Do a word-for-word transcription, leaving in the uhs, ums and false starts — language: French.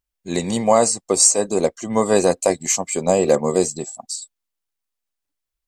Les Nîmoises possèdent la plus mauvaise attaque du championnat et la mauvaise défense.